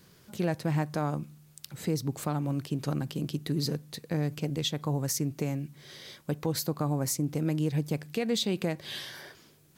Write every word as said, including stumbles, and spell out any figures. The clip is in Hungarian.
Illetve hát a Facebook falamon kint vannak ilyen kitűzött kérdések, ahova szintén, vagy posztok, ahova szintén megírhatják a kérdéseiket.